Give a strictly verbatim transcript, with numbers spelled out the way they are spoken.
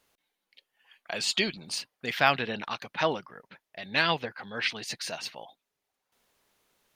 As students, they founded an a cappella group, and now they're commercially successful.